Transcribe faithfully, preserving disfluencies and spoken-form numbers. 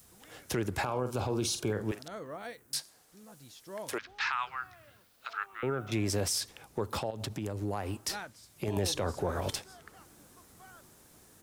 through the power of the Holy Spirit. With I know, right? Bloody strong. Through the power of the name of Jesus, we're called to be a light in this dark world.